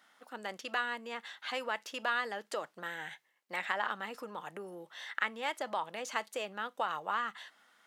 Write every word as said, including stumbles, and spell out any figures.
ความดันที่บ้านเนี่ยให้วัดที่บ้านแล้วจดมานะคะแล้วเอามาให้คุณหมอดูอันนี้จะบอกได้ชัดเจนมากกว่าว่า